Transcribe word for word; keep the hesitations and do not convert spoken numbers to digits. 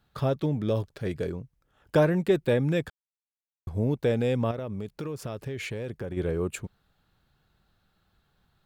ખાતું બ્લોક થઈ ગયું કારણ કે તેમને ખબર હતી કે હું તેને મારા મિત્રો સાથે શેર કરી રહ્યો છું.